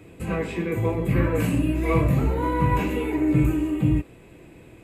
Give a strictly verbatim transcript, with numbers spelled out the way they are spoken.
당신의 번개는